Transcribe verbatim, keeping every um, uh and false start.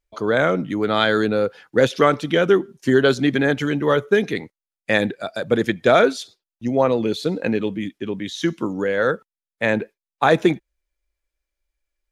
around. You and I are in a restaurant together. Fear doesn't even enter into our thinking. And uh, but if it does, you want to listen, and it'll be it'll be super rare. And I think